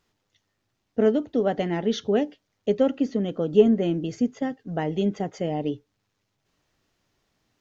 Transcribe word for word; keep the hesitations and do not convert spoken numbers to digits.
Produktu baten arriskuek etorkizuneko jendeen bizitzak baldintzatzeari.